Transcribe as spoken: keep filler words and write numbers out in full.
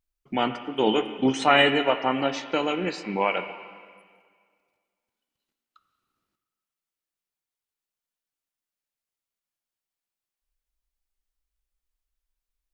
Mantıklı da olur. Bu sayede vatandaşlık da alabilirsin bu arada.